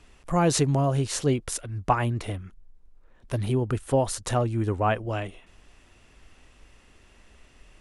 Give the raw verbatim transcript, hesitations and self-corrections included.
Prize him while he sleeps and bind him. Then he will be forced to tell you the right way.